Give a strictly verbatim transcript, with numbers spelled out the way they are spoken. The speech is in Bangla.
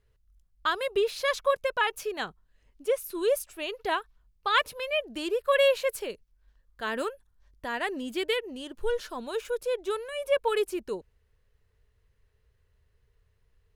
আমি বিশ্বাস করতে পারছি না যে সুইস ট্রেনটা পাঁচ মিনিট দেরি করে এসেছে, কারণ তারা নিজেদের নির্ভুল সময়সূচীর জন্যই যে পরিচিত।